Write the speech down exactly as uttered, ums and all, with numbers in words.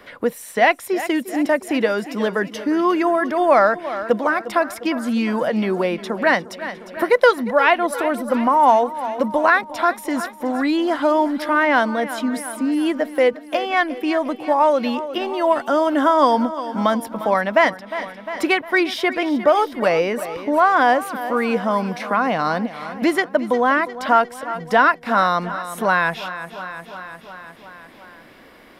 With sexy suits and tuxedos delivered to your door, the Black Tux gives you a new way to rent. Forget those bridal stores at the mall. The Black Tux's free home try-on lets you see the fit and feel the quality in your own home months before an event. To get free shipping both ways, plus free home try-on, visit the blacktux dot com slash